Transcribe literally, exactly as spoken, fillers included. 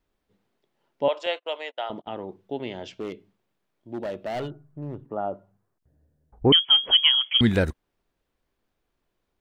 পর্যায়ক্রমে দাম আরও কমে আসবে। বুবাই পাল, নিউজ প্লাস। কুমিল্লার